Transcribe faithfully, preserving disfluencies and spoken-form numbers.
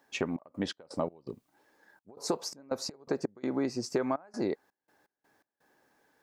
чем от мешка с навозом. Вот, собственно, все вот эти боевые системы Азии,